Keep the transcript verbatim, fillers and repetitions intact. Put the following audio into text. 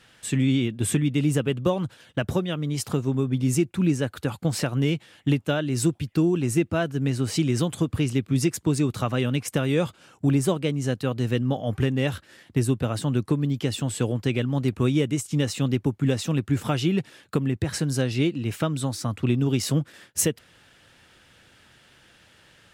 Celui de celui d'Elisabeth Borne, la Première ministre veut mobiliser tous les acteurs concernés, l'État, les hôpitaux, les EHPAD, mais aussi les entreprises les plus exposées au travail en extérieur ou les organisateurs d'événements en plein air. Des opérations de communication seront également déployées à destination des populations les plus fragiles, comme les personnes âgées, les femmes enceintes ou les nourrissons. Cette